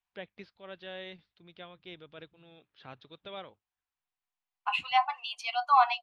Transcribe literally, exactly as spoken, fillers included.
Practice করা যায়? তুমি কি আমাকে এই ব্যাপারে কোনো সাহায্য করতে পারো? আসলে আমার নিজেরও তো অনেক